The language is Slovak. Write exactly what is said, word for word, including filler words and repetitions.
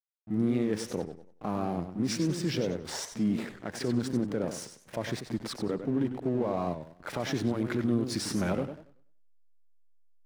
nie je strop. A myslím si, že z tých, ak si odmyslíme teraz fašistickú republiku a k fašizmu inklinujúci Smer,